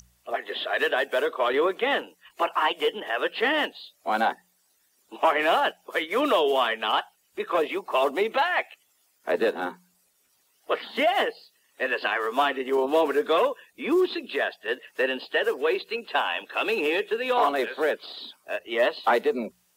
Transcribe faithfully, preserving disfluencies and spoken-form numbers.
Well, I decided I'd better call you again, but I didn't have a chance. Why not? Why not? Well, you know why not. Because you called me back. I did, huh? Well, yes. And as I reminded you a moment ago, you suggested that instead of wasting time coming here to the office... Only Fritz. Uh, yes? I didn't